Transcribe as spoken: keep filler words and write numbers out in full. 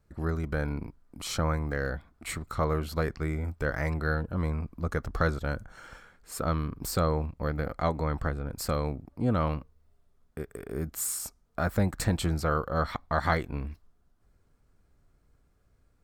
really been showing their true colors lately, their anger. I mean, look at the president, um, so, or the outgoing president. So, you know, it, it's, I think tensions are, are, are heightened.